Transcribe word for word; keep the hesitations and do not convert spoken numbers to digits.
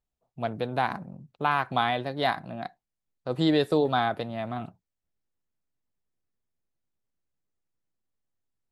เหมือนเป็นด่านลากไม้สักอย่างหนึ่งอะแล้วพี่ไปสู้มาเป็นไงมั่ง